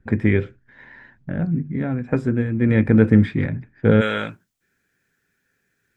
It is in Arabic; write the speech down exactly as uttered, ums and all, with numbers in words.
كتير. يعني يعني تحس إن الدنيا كده تمشي يعني ف